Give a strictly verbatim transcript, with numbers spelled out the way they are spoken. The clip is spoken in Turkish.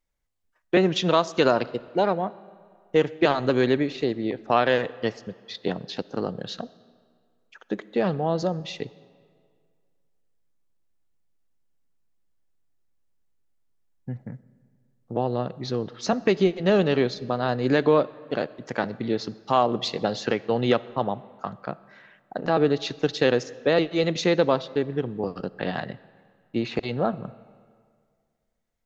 Benim için rastgele hareketler ama herif bir anda böyle bir şey, bir fare resmetmişti yanlış hatırlamıyorsam. Çıktı gitti yani, muazzam bir şey. Hı hı. Valla güzel olur. Sen peki ne öneriyorsun bana? Hani Lego bir, bir tık hani biliyorsun pahalı bir şey. Ben sürekli onu yapamam kanka. Hani daha böyle çıtır çerez veya yeni bir şeye de başlayabilirim bu arada yani. Bir şeyin var mı?